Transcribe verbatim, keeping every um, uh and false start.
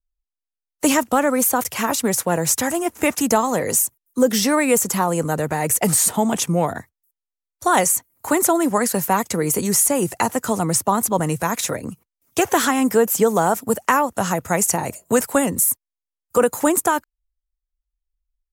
They have buttery soft cashmere sweaters starting at fifty dollars, luxurious Italian leather bags, and so much more. Plus, Quince only works with factories that use safe, ethical, and responsible manufacturing. Get the high-end goods you'll love without the high price tag with Quince. Go to quince dot com.